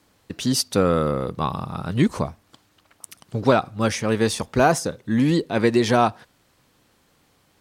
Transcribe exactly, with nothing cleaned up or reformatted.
pistes euh, ben, à nu, quoi. Donc voilà, moi je suis arrivé sur place. Lui avait déjà